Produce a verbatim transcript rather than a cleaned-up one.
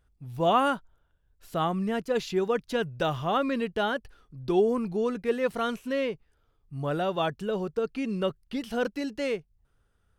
व्वा! सामन्याच्या शेवटच्या दहा मिनिटांत दोन गोल केले फ्रान्सने! मला वाटलं होतं की नक्कीच हरतील ते.